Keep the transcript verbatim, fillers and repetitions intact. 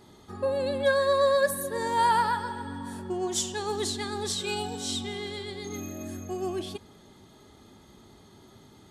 肉色无手相心事无言。